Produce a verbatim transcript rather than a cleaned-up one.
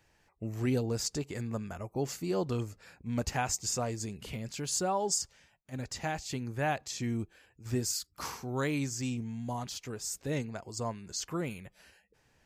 realistic in the medical field of metastasizing cancer cells and attaching that to this crazy, monstrous thing that was on the screen.